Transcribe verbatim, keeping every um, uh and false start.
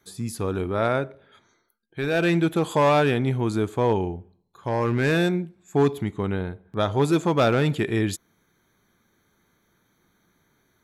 سی سال بعد پدر این دوتا خواهر یعنی حذیفه و کارمن فوت میکنه و حذیفه برای اینکه ارث